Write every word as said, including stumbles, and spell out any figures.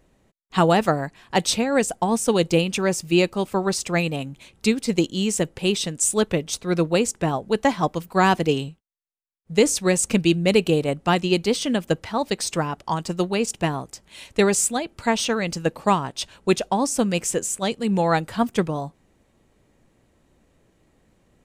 However, a chair is also a dangerous vehicle for restraining due to the ease of patient slippage through the waist belt with the help of gravity. This risk can be mitigated by the addition of the pelvic strap onto the waist belt. There is slight pressure into the crotch, which also makes it slightly more uncomfortable.